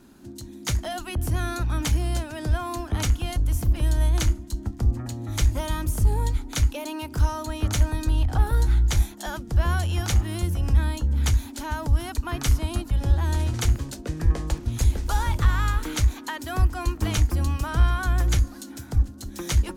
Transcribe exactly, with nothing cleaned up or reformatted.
Every time I'm here alone, I get this feeling that I'm soon getting a call where you're telling me all about your busy night, how it might change your life. But I, I don't complain too much. You